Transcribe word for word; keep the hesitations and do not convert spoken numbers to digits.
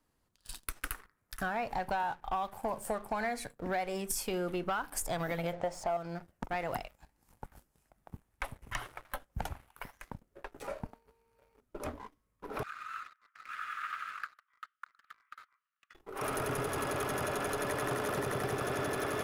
All right, I've got all cor four corners ready to be boxed, and we're gonna get this sewn right away.